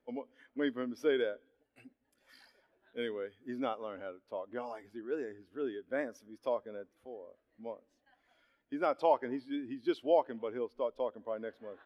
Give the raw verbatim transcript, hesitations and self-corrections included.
I'm waiting for him to say that. Anyway, he's not learned how to talk. Y'all like, is he really? He's really advanced if he's talking at four months. He's not talking. He's he's just walking, but he'll start talking probably next month.